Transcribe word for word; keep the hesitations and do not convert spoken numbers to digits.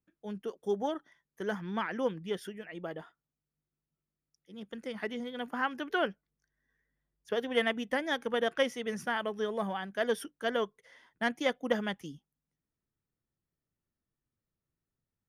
untuk kubur telah maklum dia sujud ibadah. Ini penting, hadis ni kena faham betul-betul. Sebab tu bila Nabi tanya kepada Qais bin Sa'ad radhiyallahu anhu, kalau kalau nanti aku dah mati,